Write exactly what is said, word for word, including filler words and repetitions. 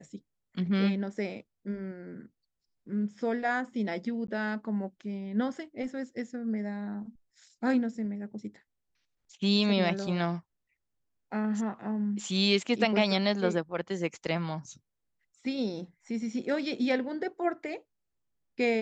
así. Uh-huh. Eh, no sé, mmm, sola, sin ayuda, como que, no sé, eso es, eso me da, ay, no sé, me da cosita. Sí, me Sería lo, imagino. ajá, am, Sí, es que y están pues cañones los que, deportes extremos. sí, sí, sí, sí. Oye, ¿y algún deporte que